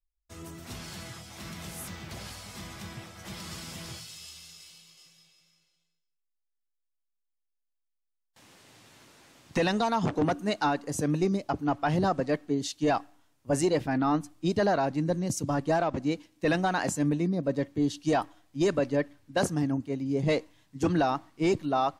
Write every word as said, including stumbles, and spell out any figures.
तेलंगाना हुकूमत ने आज असेंबली में अपना पहला बजट पेश किया। वजीर फाइनेंस ईटला राजेंद्र ने सुबह ग्यारह बजे तेलंगाना असेंबली में बजट पेश किया। ये बजट दस महीनों के लिए है। जुमला एक लाख